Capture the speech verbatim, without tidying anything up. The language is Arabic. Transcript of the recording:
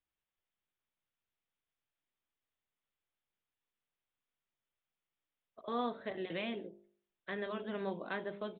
اه خلي بالك، انا برضو لما ببقى قاعده فاضيه